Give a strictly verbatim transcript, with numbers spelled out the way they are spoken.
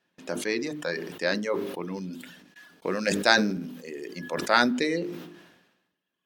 esta feria, esta, este año con un, con un stand eh, importante,